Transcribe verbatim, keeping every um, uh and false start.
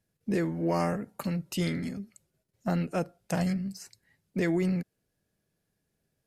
The war continued, and at times the wind